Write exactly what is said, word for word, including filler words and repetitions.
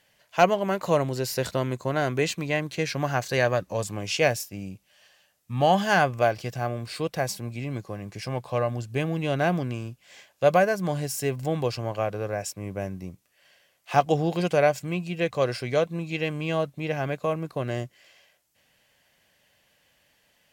هر موقع من کارآموز استخدام میکنم بهش میگم که شما هفته اول آزمایشی هستی، ماه اول که تموم شد تصمیم گیری میکنیم که شما کارآموز بمونی یا نمونی و بعد از ماه سوم با شما قرارداد رسمی میبندیم. حق و حقوقشو طرف میگیره، کارشو یاد میگیره، میاد میره همه کار میکنه.